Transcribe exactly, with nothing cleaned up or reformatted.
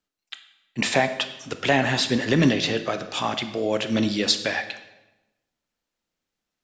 In fact, the plan has been eliminated by the party board many years back.